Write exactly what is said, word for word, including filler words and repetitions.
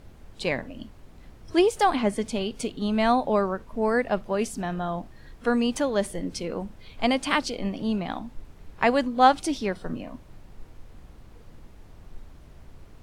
Jeremy. Please don't hesitate to email or record a voice memo for me to listen to and attach it in the email. I would love to hear from you.